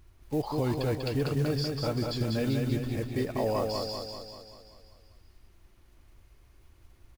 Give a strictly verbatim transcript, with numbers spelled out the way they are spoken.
Buchholter Kirmes traditionell mit Happy Hours.